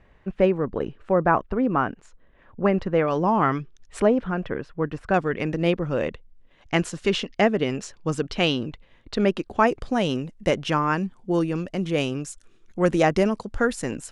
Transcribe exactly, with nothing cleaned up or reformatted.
favorably for about three months, when to their alarm, slave hunters were discovered in the neighborhood, and sufficient evidence was obtained to make it quite plain that John, William, and James were the identical persons